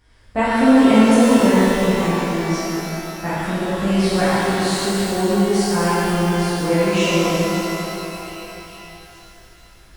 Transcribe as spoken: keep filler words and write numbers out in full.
Back from the ends of the earth came heavens, back from the place where Atlas stood holding the sky from his weary shoulder.